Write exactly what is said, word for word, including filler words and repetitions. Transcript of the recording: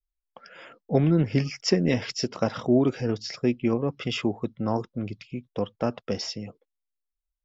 Өмнө нь хэлэлцээний ахицад гарах үүрэг хариуцлагыг Европын шүүхэд ноогдоно гэдгийг дурдаад байсан юм.